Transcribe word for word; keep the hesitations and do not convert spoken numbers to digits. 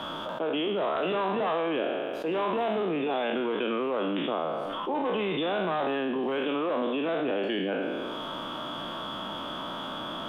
ဒီဥစ္စာအယောင်ပြပဲဗျအယောင်ပြလုပ်နေကြတယ်လို့ပဲကျွန်တော်တို့ကယူဆတာဥပဒေကျမ်းမှာလည်းကိုပဲကျွန်တော်တို့ကမကျေနပ်ကြရတွေ့ရတယ်